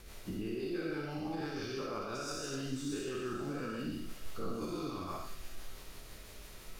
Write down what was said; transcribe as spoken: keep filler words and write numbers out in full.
Il est également engagé par la cérémonie supérieure de Convernie comme photographe.